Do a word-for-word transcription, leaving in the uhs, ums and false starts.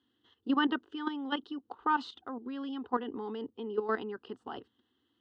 You end up feeling like you crushed a really important moment in your and your kid's life.